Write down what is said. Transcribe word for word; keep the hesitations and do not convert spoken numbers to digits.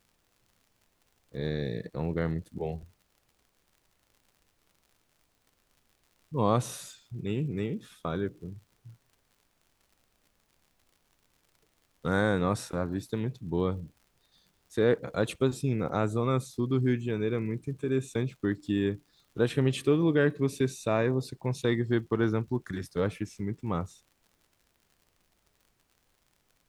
É, é um lugar muito bom. Nossa, nem, nem me fale, pô. É, nossa, a vista é muito boa. Você, é, tipo assim, a zona sul do Rio de Janeiro é muito interessante porque praticamente todo lugar que você sai, você consegue ver, por exemplo, o Cristo. Eu acho isso muito massa.